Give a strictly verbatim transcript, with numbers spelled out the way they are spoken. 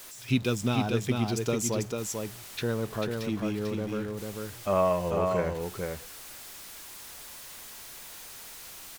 He does not. He does I think not. he just I does he like just does like Trailer Park Trailer T V Park or whatever. Or whatever. Oh, okay. Oh, okay.